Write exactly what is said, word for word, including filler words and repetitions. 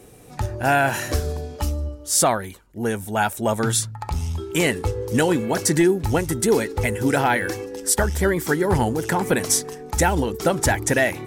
Uh, sorry, live, laugh lovers. In, knowing what to do, when to do it, and who to hire. Start caring for your home with confidence. Download Thumbtack today.